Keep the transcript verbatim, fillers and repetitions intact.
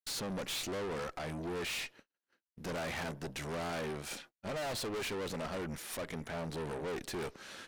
so much slower. I wish that I had the drive, and I also wish I wasn't a hundred fucking pounds overweight too.